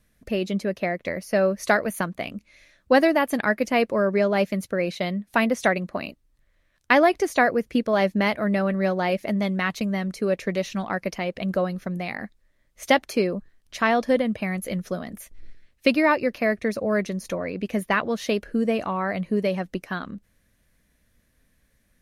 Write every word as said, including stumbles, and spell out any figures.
page into a character, so start with something. Whether that's an archetype or a real-life inspiration, find a starting point. I like to start with people I've met or know in real life and then matching them to a traditional archetype and going from there. Step two, childhood and parents' influence. Figure out your character's origin story because that will shape who they are and who they have become.